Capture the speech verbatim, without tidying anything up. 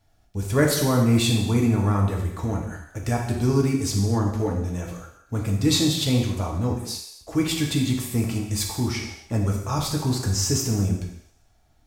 With threats to our nation waiting around every corner, adaptability is more important than ever. When conditions change without notice, quick strategic thinking is crucial, and with obstacles consistently